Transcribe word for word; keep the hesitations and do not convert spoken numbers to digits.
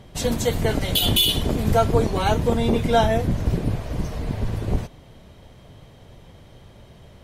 Check करने का, इनका कोई वायर तो नहीं निकला है।